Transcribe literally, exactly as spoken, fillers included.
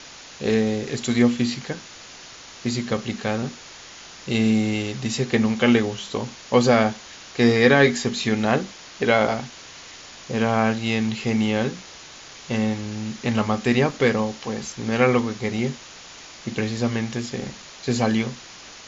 eh, estudió física, física aplicada, y dice que nunca le gustó. O sea, que era excepcional, era, era alguien genial en, en la materia, pero pues no era lo que quería y precisamente se, se salió.